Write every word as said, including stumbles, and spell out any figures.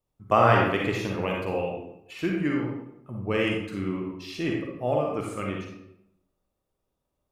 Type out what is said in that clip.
buy vacation rental, should you wait to ship all of the furniture?